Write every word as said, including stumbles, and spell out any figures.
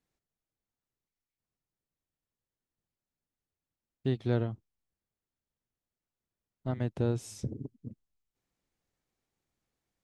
Sí, claro. A metas.